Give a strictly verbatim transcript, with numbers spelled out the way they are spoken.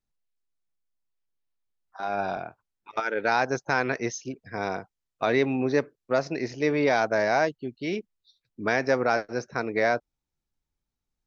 हाँ, और राजस्थान इसलिए, हाँ, और ये मुझे प्रश्न इसलिए भी याद आया क्योंकि मैं जब राजस्थान गया